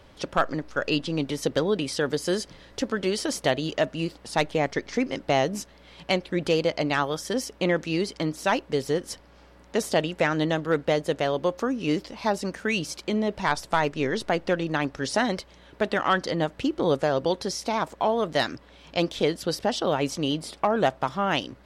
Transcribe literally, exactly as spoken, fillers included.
Department for Aging and Disability Services to produce a study of youth psychiatric treatment beds, and through data analysis, interviews, and site visits, the study found the number of beds available for youth has increased in the past five years by thirty-nine percent, but there aren't enough people available to staff all of them, and kids with specialized needs are left behind.